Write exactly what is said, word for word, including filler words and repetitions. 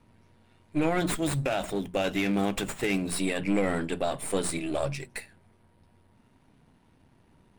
Lawrence was baffled by the amount of things he had learned about fuzzy logic.